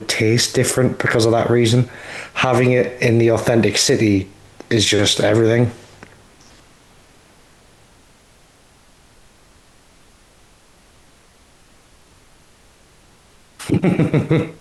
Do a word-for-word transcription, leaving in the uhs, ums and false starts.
taste different because of that reason. Having it in the authentic city is just everything.